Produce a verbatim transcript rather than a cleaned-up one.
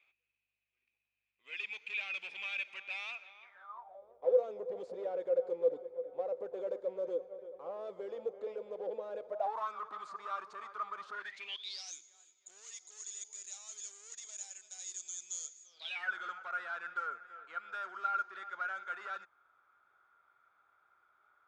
വെളിമുക്കിലാണ് ബഹുമാനപ്പെട്ട ഔറാൻകുട്ടി മുസ്ലിയാർ കിടക്കുന്നത്, മറപ്പെട്ട് കിടക്കുന്നത്. ആ വെളിമുക്കിൽ നിന്ന് ബഹുമാനപ്പെട്ട ഔറാൻകുട്ടി മുസ്ലിയാർ ചരിത്രം പരിശോധിച്ചു നോക്കിയാൽ കോഴിക്കോടിലേക്ക് രാവിലെ ഓടി വരാറുണ്ടായിരുന്നു എന്ന് പല ആളുകളും പറയാറുണ്ട്. എന്തേ ഉള്ളാളത്തിലേക്ക് വരാൻ കഴിയാൻ?